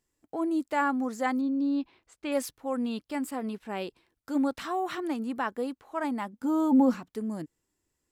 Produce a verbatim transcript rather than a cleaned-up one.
Anita मुरजानीनि stage फ'रनि केन्सारनिफ्राय गोमोथाव हामनायनि बागै फरायना गोमोहाबदोंमोन।